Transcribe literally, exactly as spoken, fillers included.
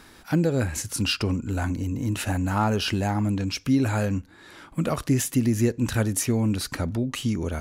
Andere sitzen stundenlang in infernalisch lärmenden Spielhallen und auch die stilisierten Traditionen des Kabuki oder